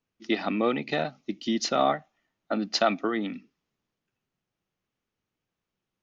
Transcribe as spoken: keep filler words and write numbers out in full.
the harmonica, the guitar, and the tambourine.